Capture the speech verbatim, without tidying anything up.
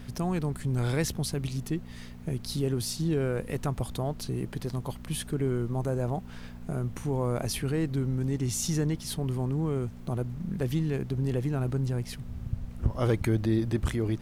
Et donc une responsabilité qui elle aussi est importante et peut-être encore plus que le mandat d'avant pour assurer de mener les six années qui sont devant nous dans la, la ville, de mener la ville dans la bonne direction. Alors avec des, des priorités